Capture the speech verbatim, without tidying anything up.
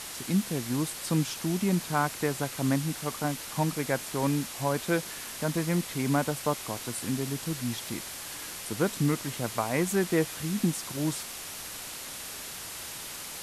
zu Interviews zum Studientag der Sakramentenkongregation heute unter dem Thema Das Wort Gottes in der Liturgie steht. So wird möglicherweise der Friedensgruß